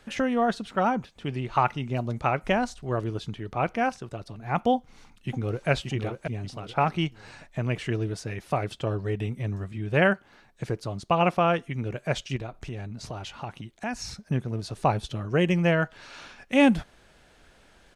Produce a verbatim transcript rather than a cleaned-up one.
Make sure you are subscribed to the Hockey Gambling Podcast, wherever you listen to your podcast. If that's on Apple, you can go to s g dot f n slash hockey and make sure you leave us a five-star rating and review there. If it's on Spotify, you can go to s g dot p n slash hockey s and you can leave us a five-star rating there. And